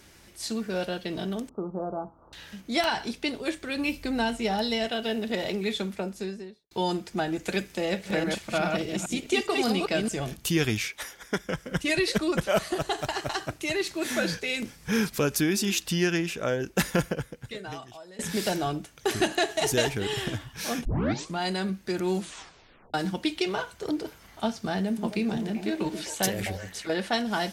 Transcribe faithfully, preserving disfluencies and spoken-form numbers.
Zuhörerinnen und Zuhörer. Ja, ich bin ursprünglich Gymnasiallehrerin für Englisch und Französisch und meine dritte Fremdsprache ist die Tierkommunikation. Tierisch. Tierisch gut. Tierisch gut verstehen. Französisch, tierisch, all. Genau, alles miteinander. Sehr schön. Und aus meinem Beruf mein Hobby gemacht und aus meinem Hobby meinen Beruf seit zwölfeinhalb